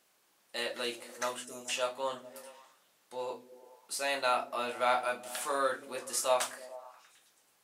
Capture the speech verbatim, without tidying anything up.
uh, like no shotgun. But saying that, I'd, ra I'd prefer with the stock